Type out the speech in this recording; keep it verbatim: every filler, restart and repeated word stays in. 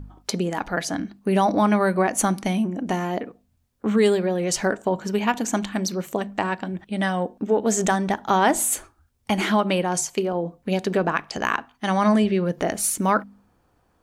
to be that person. We don't want to regret something that really, really is hurtful, because we have to sometimes reflect back on, you know, what was done to us and how it made us feel. We have to go back to that. And I want to leave you with this. Mark